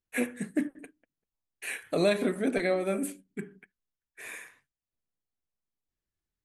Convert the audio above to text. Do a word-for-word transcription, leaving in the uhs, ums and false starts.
الله يخرب بيتك يا بدر.